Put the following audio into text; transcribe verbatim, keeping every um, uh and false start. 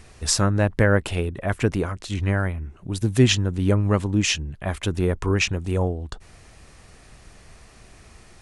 Yes, on that barricade after the octogenarian was the vision of the young revolution after the apparition of the old.